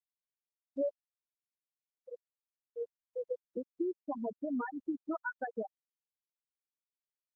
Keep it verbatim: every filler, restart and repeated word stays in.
একটি সাহায্যে মানচিত্র আঁকা যায়।